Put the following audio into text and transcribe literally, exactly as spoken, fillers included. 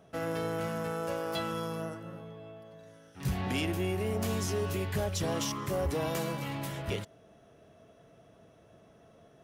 Birbirimize birkaç aşk kadar